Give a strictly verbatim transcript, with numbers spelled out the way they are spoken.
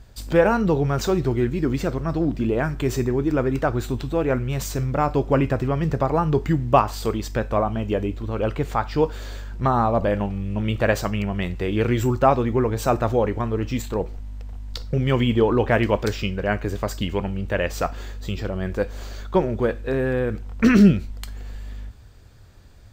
Sperando come al solito che il video vi sia tornato utile, anche se devo dire la verità questo tutorial mi è sembrato qualitativamente parlando più basso rispetto alla media dei tutorial che faccio, ma vabbè non, non mi interessa minimamente, il risultato di quello che salta fuori quando registro un mio video lo carico a prescindere, anche se fa schifo, non mi interessa sinceramente. Comunque, eh...